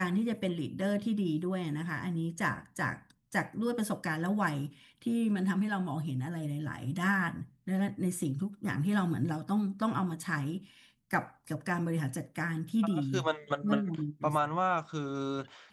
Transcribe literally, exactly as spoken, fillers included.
การที่จะเป็นลีดเดอร์ที่ดีด้วยนะคะอันนี้จากจากจากด้วยประสบการณ์และวัยที่มันทำให้เรามองเห็นอะไรหลายๆด้านและในสิ่งทุกอย่างที่เราเหมือนเราต้องต้องเอามาใช้กับกับการบริหารจัดการที่ดีก็คือมันมันมันประมาณว่าคือ